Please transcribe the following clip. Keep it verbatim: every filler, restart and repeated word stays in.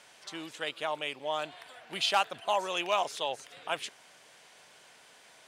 two, Trey Kell made one. We shot the ball really well, so I'm sure.